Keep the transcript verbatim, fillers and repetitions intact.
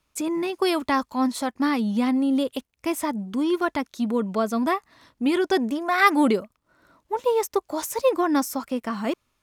चेन्नईको एउटा कन्सर्टमा यान्नीले एकैसाथ दुईवटा किबोर्ड बजाउँदा मेरो त दिमाग उड्यो। उनले यस्तो कसरी गर्न सकेका, हैट?